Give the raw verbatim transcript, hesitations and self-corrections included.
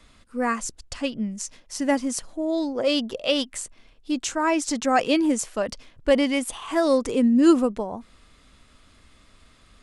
grasp tightens so that his whole leg aches. He tries to draw in his foot, but it is held immovable.